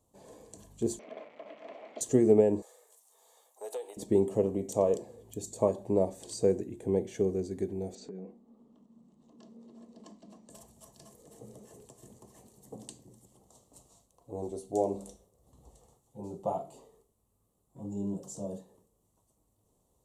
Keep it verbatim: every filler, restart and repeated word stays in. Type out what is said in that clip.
just screw them in. They don't need to be incredibly tight, just tight enough so that you can make sure there's a good enough seal. And then just one in the back on the inlet side.